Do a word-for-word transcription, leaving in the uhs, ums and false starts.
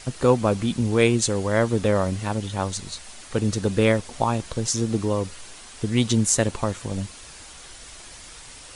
Not go by beaten ways or wherever there are inhabited houses, but into the bare, quiet places of the globe, the regions set apart for them.